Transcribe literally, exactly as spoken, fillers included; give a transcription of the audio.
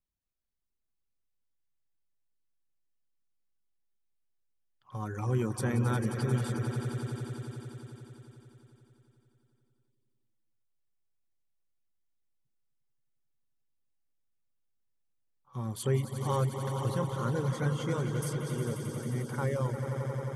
啊，然后有在那里做一些。啊，所以啊，好像爬那个山需要一个司机的，对吧？因为他要